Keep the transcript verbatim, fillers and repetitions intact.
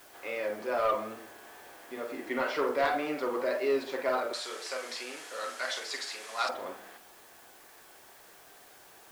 And um, you know, if, you, if you're not sure what that means or what that is, check out episode seventeen, or actually sixteen, the last one.